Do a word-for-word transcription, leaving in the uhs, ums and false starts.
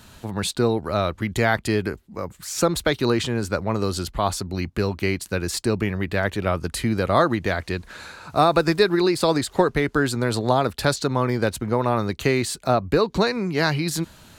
of them are still uh, redacted. Uh, some speculation is that one of those is possibly Bill Gates that is still being redacted out of the two that are redacted. Uh, but they did release all these court papers, and there's a lot of testimony that's been going on in the case. Uh, Bill Clinton, yeah, he's